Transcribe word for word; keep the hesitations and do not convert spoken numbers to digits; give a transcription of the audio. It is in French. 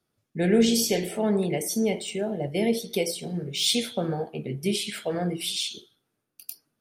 Le logiciel fournit la signature, la vérification, le chiffrement et le déchiffrement des fichiers.